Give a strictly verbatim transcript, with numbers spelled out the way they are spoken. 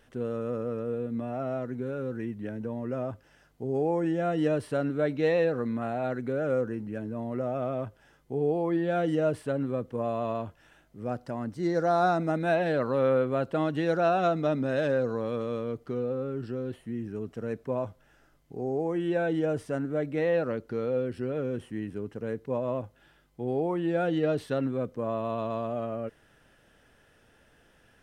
Marguerite, viens donc là. Oh ya ya, ça ne va guère, Marguerite, viens donc là. Oh ya ya, ça ne va pas. Va-t'en dire à ma mère, va-t'en dire à ma mère que je suis au trépas. Oh ya ya, ça ne va guère, que je suis au trépas. Oh ya ya, ça ne va pas.